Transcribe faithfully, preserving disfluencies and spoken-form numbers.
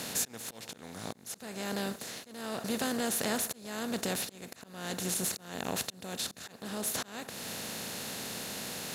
für eine Vorstellung haben. Super gerne. Genau, wir waren das erste Jahr mit der Pflegekammer dieses Mal auf dem Deutschen Krankenhaustag.